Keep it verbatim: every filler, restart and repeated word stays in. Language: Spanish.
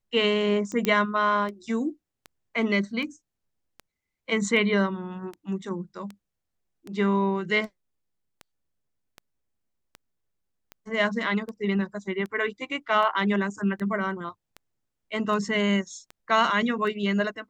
que se llama You en Netflix. En serio, da mu- mucho gusto. Yo desde hace años que estoy viendo esta serie, pero viste que cada año lanzan una temporada nueva. Entonces, cada año voy viendo la temporada